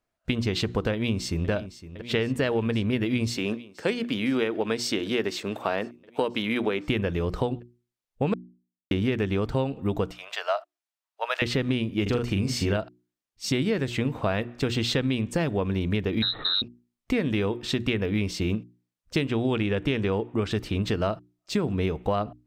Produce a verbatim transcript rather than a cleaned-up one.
并且是不断运行的。神在我们里面的运行，可以比喻为我们血液的循环，或比喻为电的流通。我们血液的流通如果停止了，我们的生命也就停息了。血液的循环就是生命在我们里面的运行，电流是电的运行。建筑物里的电流若是停止了，就没有光。